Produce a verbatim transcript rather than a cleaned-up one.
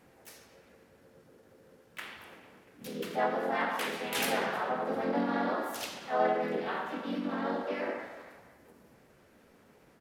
The double flaps are standard on all of the window models. However, the OptiView model here